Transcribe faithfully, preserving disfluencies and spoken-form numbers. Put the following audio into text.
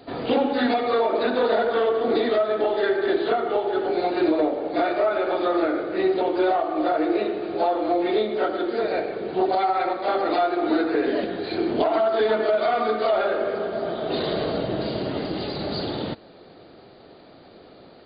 Tutti i mazzoni, dovrebbero punire l'ipocrete, certo che comunicano, ma è tale cosa in totale, magari lì, o moviminta che tiene, tu vai a fare male due te. Ma che è per anni da